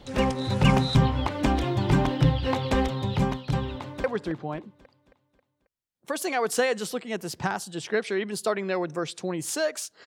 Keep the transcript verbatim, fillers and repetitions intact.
Three point. First thing I would say, just looking at this passage of Scripture, even starting there with verse twenty-six,